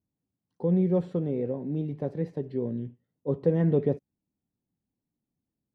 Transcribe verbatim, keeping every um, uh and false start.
Con il rossonero milita tre stagioni, ottenendo piazzamenti